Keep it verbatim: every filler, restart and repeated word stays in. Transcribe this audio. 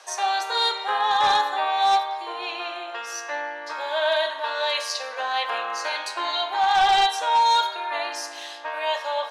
Says the path of peace, turn my strivings into words of grace, breath of